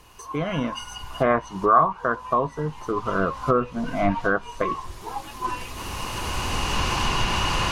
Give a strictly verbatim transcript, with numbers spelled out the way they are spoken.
Experience has brought her closer to her husband and her faith.